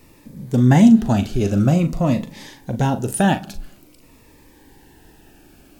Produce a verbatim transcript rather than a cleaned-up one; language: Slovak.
the main point here, the main point about the fact